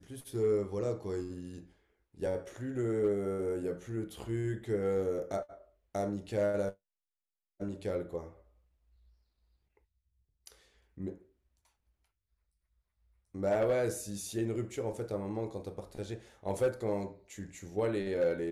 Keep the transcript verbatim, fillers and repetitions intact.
Plus, euh, voilà, quoi, il il y a plus le, il y a plus le truc euh, a- amical, amical, quoi. Mais, bah ouais, si, s'il y a une rupture, en fait, à un moment, quand t'as partagé, en fait, quand tu, tu vois les, euh, les,